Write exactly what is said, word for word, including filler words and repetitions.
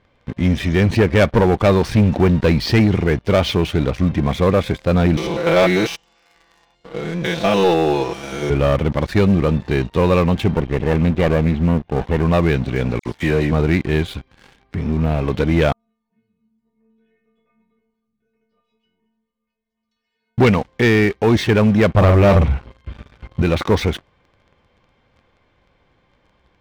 Incidencia que ha provocado cincuenta y seis retrasos en las últimas horas. Están ahí los... la reparación durante toda la noche, porque realmente ahora mismo coger un AVE entre Andalucía y Madrid es una lotería. Bueno, eh, hoy será un día para hablar de las cosas